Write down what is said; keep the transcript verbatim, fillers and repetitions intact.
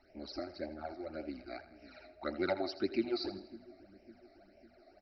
nos han llamado a la vida. Cuando éramos pequeños